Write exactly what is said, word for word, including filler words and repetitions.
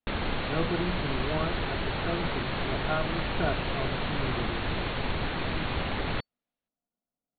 Nobody can want at the country will have respect on the community.